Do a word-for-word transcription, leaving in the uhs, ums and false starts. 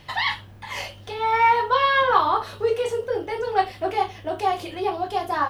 แกบ้าเหรอวิแกฉันตื่นเต้นจังเลยแล้วแกแล้วแกคิดหรือยังว่าแกจะ